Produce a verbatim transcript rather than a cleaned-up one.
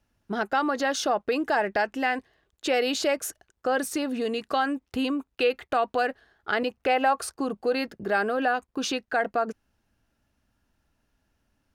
म्हाका म्हज्या शॉपिंग कार्टांतल्यान CherishX cursive unicorn theme cake topper आनी कॅलॉग्स कुरकुरीत ग्रानोला कुशीक काडपाक